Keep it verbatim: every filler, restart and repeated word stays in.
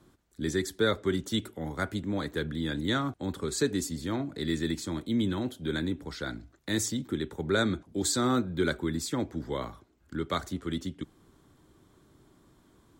Les experts politiques ont rapidement établi un lien entre cette décision et les élections imminentes de l'année prochaine, ainsi que les problèmes au sein de la coalition au pouvoir. Le parti politique de